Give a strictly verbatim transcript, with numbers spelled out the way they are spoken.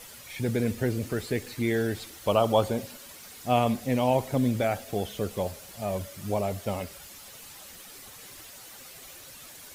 should have been in prison for six years, but I wasn't. Um, and all coming back full circle of what I've done.